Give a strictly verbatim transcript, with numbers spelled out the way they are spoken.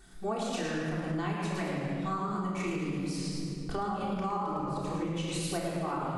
Moisture from the night's rain hung on the tree leaves, clung in globules to Rich's sweaty body.